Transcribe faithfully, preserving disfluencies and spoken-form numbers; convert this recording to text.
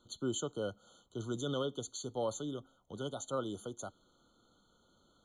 un petit peu ça que, que je voulais dire, Noël, qu'est-ce qui s'est passé, là. On dirait qu'à cette heure, les fêtes, ça